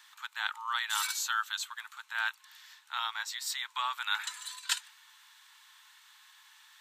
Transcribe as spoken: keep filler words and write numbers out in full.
Put that right on the surface. We're going to put that, um, as you see above, in a